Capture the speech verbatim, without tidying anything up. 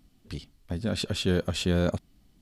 Weet je, als je, als je, als je